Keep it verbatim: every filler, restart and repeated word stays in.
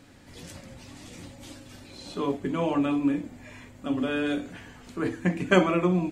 ഷോപ്പിന്റെ ഓണറിന് നമ്മുടെ ക്യാമറയുടെ